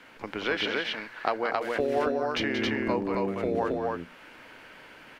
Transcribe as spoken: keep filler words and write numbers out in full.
From position, I went, I went four, two, two, open, four, four.